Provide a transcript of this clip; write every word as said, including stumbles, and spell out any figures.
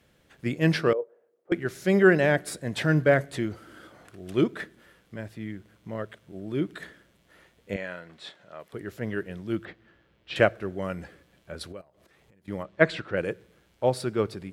the intro, put your finger in Acts and turn back to Luke, Matthew, Mark, Luke, and uh, put your finger in Luke chapter one as well. And if you want extra credit, also go to the